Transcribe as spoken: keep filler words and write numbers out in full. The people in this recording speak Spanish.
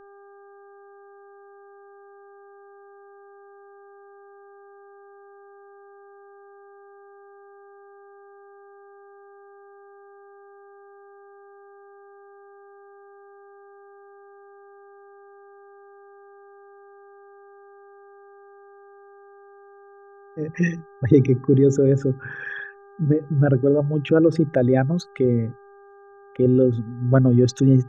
Oye, qué curioso eso. Me, me recuerda mucho a los italianos que, que los, bueno, yo estudié